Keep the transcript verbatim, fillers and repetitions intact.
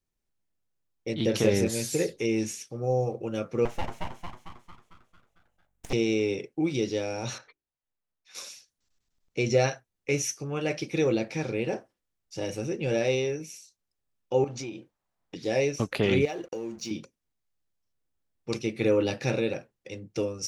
En y tercer que semestre es, es como una profe que, uy, ella, ella es como la que creó la carrera. O sea, esa señora es O G. Ella es ok, real O G porque creó la carrera. Entonces,